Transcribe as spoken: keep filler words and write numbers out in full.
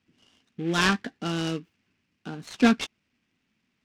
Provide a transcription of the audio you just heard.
lack of uh, structure